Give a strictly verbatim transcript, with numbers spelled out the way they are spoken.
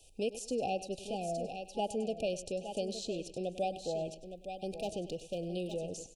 Mix two eggs with flour, flatten the paste to a thin sheet on a breadboard, and cut into thin noodles.